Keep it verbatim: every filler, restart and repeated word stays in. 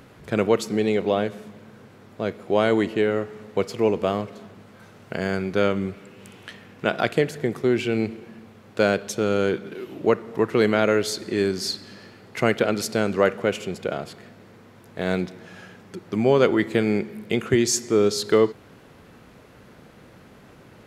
kind of what's the meaning of life? Like, why are we here? What's it all about? And um, I came to the conclusion that uh, what, what really matters is trying to understand the right questions to ask. And th the more that we can increase the scope